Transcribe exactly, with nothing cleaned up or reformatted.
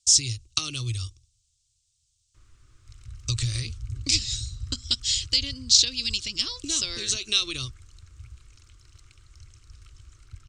See it. Oh, no, we don't. Okay. They didn't show you anything else? No, or? He was like, no, we don't.